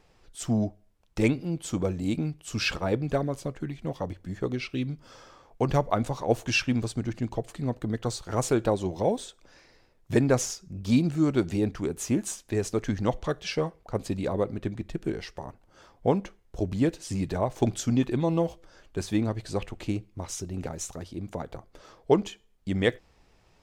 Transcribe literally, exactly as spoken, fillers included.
zu denken, zu überlegen, zu schreiben damals natürlich noch, habe ich Bücher geschrieben und habe einfach aufgeschrieben, was mir durch den Kopf ging, habe gemerkt, das rasselt da so raus. Wenn das gehen würde, während du erzählst, wäre es natürlich noch praktischer, kannst dir die Arbeit mit dem Getippe ersparen. Und probiert, siehe da, funktioniert immer noch. Deswegen habe ich gesagt, okay, machst du den Geistreich eben weiter. Und ihr merkt,